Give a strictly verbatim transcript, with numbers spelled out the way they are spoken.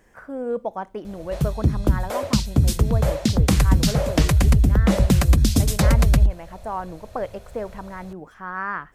คือปกติหนูเป็นคนทำงานแล้วก็ฟังเพลงไปด้วยเฉยๆค่ะหนูก็เลยเปิดอีกหน้านึงและอีกหน้านึงเนี่ยเห็นไหมคะจอหนูก็เปิด Excel ทำงานอยู่ค่ะ